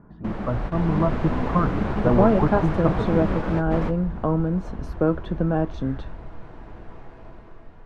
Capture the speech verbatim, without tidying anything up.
by some elected parties that the boy, accustomed to recognizing omens, spoke to the merchant.